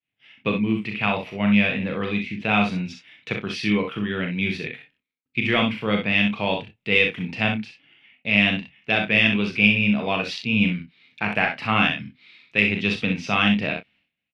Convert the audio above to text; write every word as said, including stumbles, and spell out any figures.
but moved to California in the early two thousands to pursue a career in music. He drummed for a band called Day of Contempt, and that band was gaining a lot of steam at that time. They had just been signed to